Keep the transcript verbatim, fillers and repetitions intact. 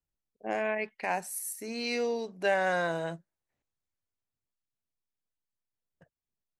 Ai, Cacilda.